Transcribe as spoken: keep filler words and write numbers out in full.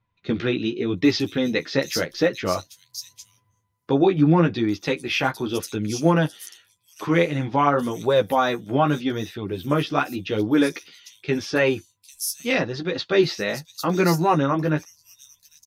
completely ill-disciplined, et cetera, et cetera. But what you want to do is take the shackles off them. You want to create an environment whereby one of your midfielders, most likely Joe Willock, can say, yeah, there's a bit of space there. I'm going to run and I'm going to